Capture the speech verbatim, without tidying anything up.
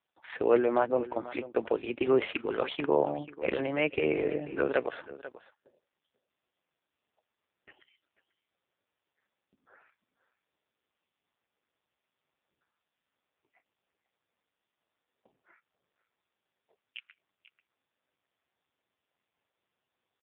se vuelve más de un conflicto político y psicológico el anime que de otra cosa. De otra cosa.